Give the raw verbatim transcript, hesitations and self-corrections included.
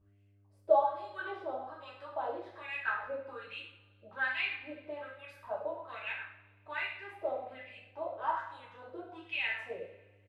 স্তম্ভগুলো সম্ভবত পালিশ করা কাঠের তৈরি, গ্রানাইট ভিত্তির উপর স্থাপন করা। কয়েকটা স্তম্ভের ভিত্তি আজ পর্যন্ত টিকে আছে।